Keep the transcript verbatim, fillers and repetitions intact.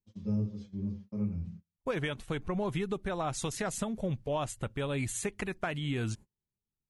os dados da segurança do Paraná. O evento foi promovido pela associação composta pelas secretarias